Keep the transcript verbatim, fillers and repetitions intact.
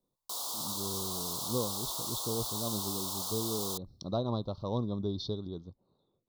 לא, יש לו ראש לגמרי, זה די, הדיינמייט האחרון גם די אישר לי את זה.